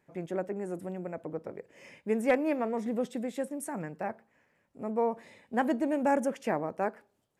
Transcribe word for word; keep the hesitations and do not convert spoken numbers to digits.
Pięciolatek nie zadzwoniłby na pogotowie. Więc ja nie mam możliwości wyjścia z nim samym, tak? No bo nawet gdybym bardzo chciała, tak?